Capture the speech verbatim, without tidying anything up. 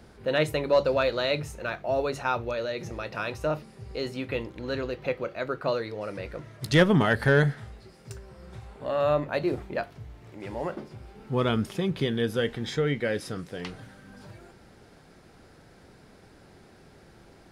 The nice thing about the white legs, and I always have white legs in my tying stuff, is you can literally pick whatever color you want to make them. Do you have a marker? Um, I do, yeah. Give me a moment. What I'm thinking is I can show you guys something.